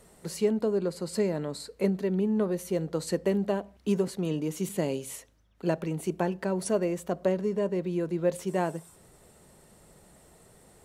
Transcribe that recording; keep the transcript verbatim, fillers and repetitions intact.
por ciento de los océanos entre mil novecientos setenta y dos mil dieciséis. La principal causa de esta pérdida de biodiversidad